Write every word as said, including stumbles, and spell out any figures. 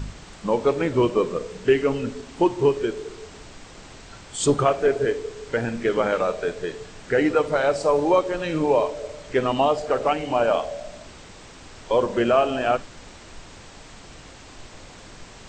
नौकर नहीं धोता था, बेगम खुद धोते थे, सुखाते थे, पहन के बाहर आते थे। कई दफा ऐसा हुआ कि नहीं हुआ कि नमाज का टाइम आया और बिलाल ने